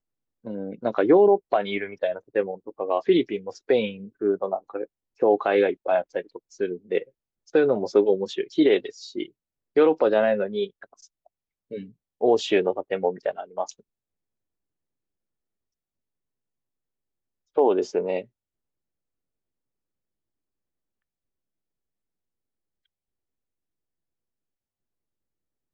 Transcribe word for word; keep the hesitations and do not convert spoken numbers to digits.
うん、なんかヨーロッパにいるみたいな建物とかが、フィリピンもスペイン風のなんか、教会がいっぱいあったりとかするんで、そういうのもすごい面白い。綺麗ですし、ヨーロッパじゃないのに、なんか、うん、欧州の建物みたいなのあります。そうですね。